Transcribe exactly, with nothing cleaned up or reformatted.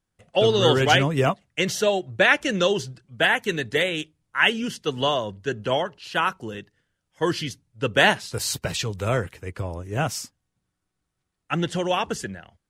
All the of those, original, right? Yep. And so back in those, back in the day, I used to love the dark chocolate Hershey's the best. The special dark, they call it, yes. I'm the total opposite now.